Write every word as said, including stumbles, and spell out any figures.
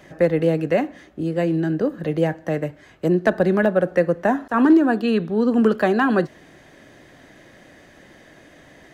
ರೆಡಿಯಾಗಿದೆ. ಈಗ ಇನ್ನೊಂದು ರೆಡಿ ಆಗ್ತಾ ಇದೆ. ಎಂತ ಪರಿಮಳ ಬರುತ್ತೆ ಗೊತ್ತಾ? ಸಾಮಾನ್ಯವಾಗಿ ಬೂದುಗುಂಬಳಕಾಯಿನ